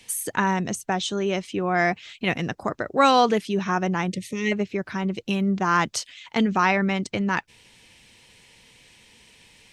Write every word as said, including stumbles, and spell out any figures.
um, especially if you're, you know, in the corporate world, if you have a nine to five, if you're kind of in that environment, in that